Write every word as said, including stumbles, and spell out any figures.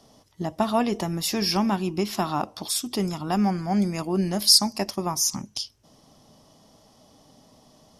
La parole est à Monsieur Jean-Marie Beffara, pour soutenir l'amendement numéro neuf cent quatre-vingt-cinq.